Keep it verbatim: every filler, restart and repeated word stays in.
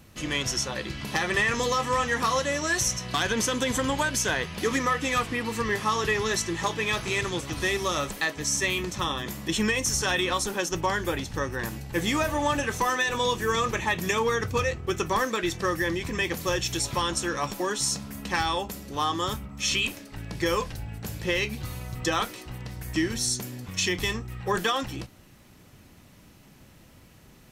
Humane Society. Have an animal lover on your holiday list? Buy them something from the website. You'll be marking off people from your holiday list and helping out the animals that they love at the same time. The Humane Society also has the Barn Buddies program. Have you ever wanted a farm animal of your own but had nowhere to put it? With the Barn Buddies program, you can make a pledge to sponsor a horse, cow, llama, sheep, goat, pig, duck, goose, chicken, or donkey.